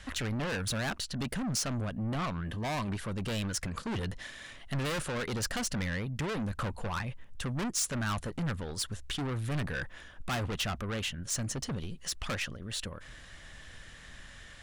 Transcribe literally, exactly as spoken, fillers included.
Actually, nerves are apt to become somewhat numbed long before the game is concluded, and therefore it is customary, during the kokwai, to rinse the mouth at intervals with pure vinegar, by which operation the sensitivity is partially restored.